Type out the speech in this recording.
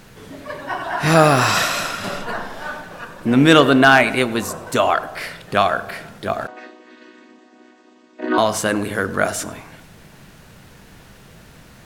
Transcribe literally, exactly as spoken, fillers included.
In the middle of the night, it was dark, dark, dark. All of a sudden, we heard wrestling.